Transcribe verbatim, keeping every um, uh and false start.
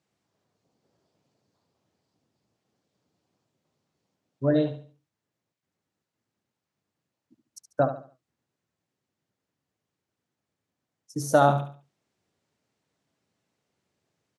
Ouais, c'est ça. C'est ça.